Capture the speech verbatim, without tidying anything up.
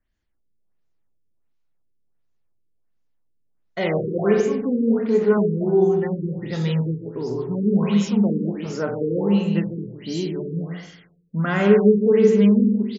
É, eles não têm muito aquele glamour, né, de antigamente, os momentos são bonitos, até indestrutível, mas infelizmente